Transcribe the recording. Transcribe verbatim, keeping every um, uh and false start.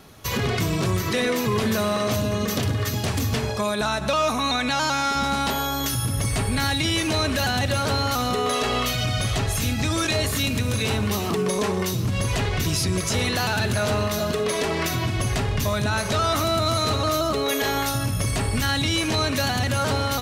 देउलो कला दहना नाली मंदार सिंदूरे सिंदूरे मामो दिसुचे लाल कला दहना नाली मंदार